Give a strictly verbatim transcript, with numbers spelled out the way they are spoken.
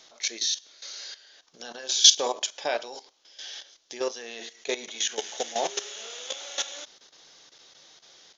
batteries. And then as I start to pedal, the other gauges will come on.